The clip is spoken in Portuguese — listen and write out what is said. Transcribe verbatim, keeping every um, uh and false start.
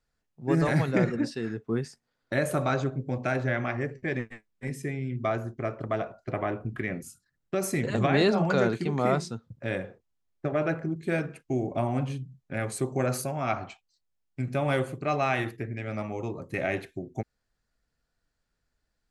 Vou dar uma olhada nisso aí depois. Essa base de comportar já é uma referência em base para trabalhar trabalho com criança. Então, assim, É vai da mesmo, onde cara, que aquilo que massa. é. Então, vai daquilo que é, tipo, aonde é, o seu coração arde. Então, aí eu fui pra lá, eu terminei meu namoro, até, aí, tipo,